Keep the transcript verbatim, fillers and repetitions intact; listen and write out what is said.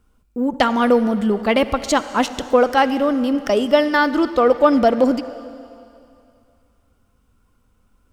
ಊಟ ಮಾಡೋ ಮೊದಲು ಕಡೆ ಪಕ್ಷ ಅಷ್ಟು ಕೊಳಕಾಗಿರೋ ನಿಮ್ಮ ಕೈಗಳನ್ನಾದರೂ ತೊಳ್ಕೊಂಡು ಬರಬಹುದು.